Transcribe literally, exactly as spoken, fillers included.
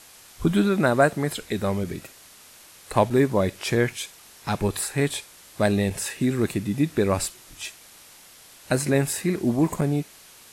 حدود نود متر ادامه بدید. تابلوی وایت چرچ، ابوتس هچ و لنس هیل رو که دیدید به راست بپیچید. از لنس هیل عبور کنید